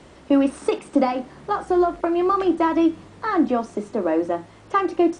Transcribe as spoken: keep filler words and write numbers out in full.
who is six today. Lots of love from your mummy, daddy, and your sister Rosa. Time to go to